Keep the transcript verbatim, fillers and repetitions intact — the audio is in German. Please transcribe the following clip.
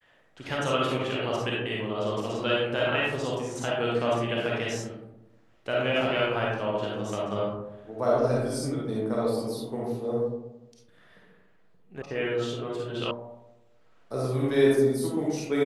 Du kannst aber nicht wirklich irgendwas mitnehmen oder sonst. Also dein, dein Einfluss auf diese Zeit wird quasi wieder vergessen. Dann wäre Vergangenheit, glaube ich, interessanter. Wobei man halt Wissen mitnehmen kann aus der Zukunft, ne? Okay, das stimmt natürlich auch. Also wenn wir jetzt in die Zukunft springen,